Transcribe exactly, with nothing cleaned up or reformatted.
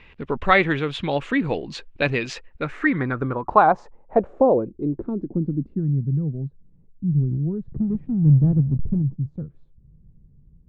The proprietors of small freeholds, that is, the freemen of the middle class, had fallen, in consequence of the tyranny of the nobles, into a worse condition than that of the tenants and serfs.